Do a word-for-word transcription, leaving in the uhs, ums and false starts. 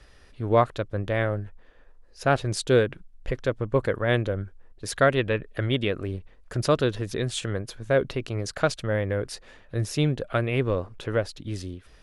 He walked up and down, sat and stood, picked up a book at random, discarded it immediately, consulted his instruments without taking his customary notes, and seemed unable to rest easy.